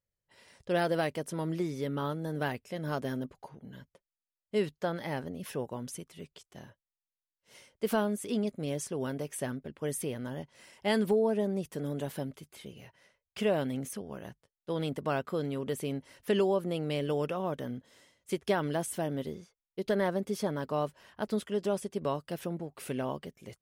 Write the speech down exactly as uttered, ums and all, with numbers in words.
Då det hade verkat som om liemannen verkligen hade henne på kornet, utan även i fråga om sitt rykte. Det fanns inget mer slående exempel på det senare än våren nittonhundrafemtiotre, kröningsåret, då hon inte bara kungjorde sin förlovning med Lord Arden, sitt gamla svärmeri, utan även tillkännagav att hon skulle dra sig tillbaka från bokförlaget Lytton.